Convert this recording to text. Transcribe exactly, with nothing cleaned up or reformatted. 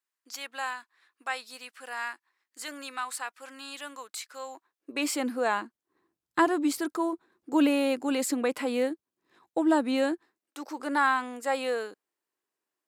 जेब्ला बायगिरिफोरा जोंनि मावसाफोरनि रोंग'थिखौ बेसेन होआ आरो बिसोरखौ गले गले सोंबाय थायो, अब्ला बेयो दुखु गोनां जायो।